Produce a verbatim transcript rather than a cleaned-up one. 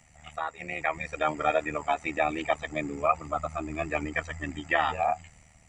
Saat ini kami sedang berada di lokasi Jalan Lingkar segmen dua berbatasan dengan Jalan Lingkar segmen tiga. Ya.